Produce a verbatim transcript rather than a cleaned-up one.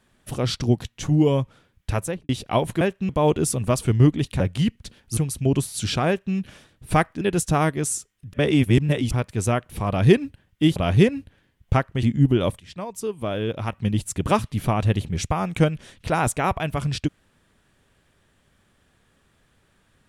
Infrastruktur tatsächlich aufgebaut ist und was für Möglichkeiten gibt, Sicherungsmodus zu schalten. Fakt Ende des Tages, der E W hat gesagt, fahr dahin, ich fahr dahin, packt mir die übel auf die Schnauze, weil hat mir nichts gebracht, die Fahrt hätte ich mir sparen können. Klar, es gab einfach ein Stück